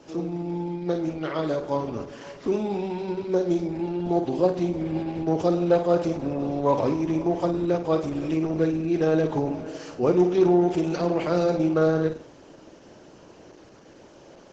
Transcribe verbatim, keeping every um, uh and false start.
ثم من علقة ثم من مضغة مخلقة وغير مخلقة لنبين لكم ونقر في الأرحام ما